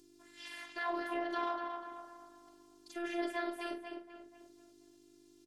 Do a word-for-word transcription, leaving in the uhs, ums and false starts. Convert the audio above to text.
那我觉得就是相信